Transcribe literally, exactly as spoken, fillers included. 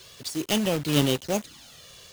It's the endoDNA collector.